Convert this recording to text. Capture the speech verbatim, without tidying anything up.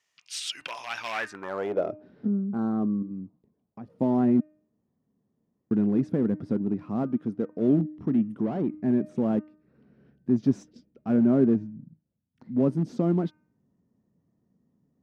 super high highs in there either. Mm. Um, I find and least favorite episode really hard because they're all pretty great, and it's like there's just I don't know, there's wasn't so much